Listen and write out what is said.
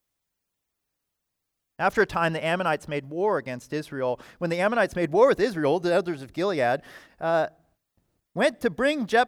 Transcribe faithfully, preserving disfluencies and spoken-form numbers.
After a time, the Ammonites made war against Israel. When the Ammonites made war with Israel, the elders of Gilead uh, went to bring Jeph-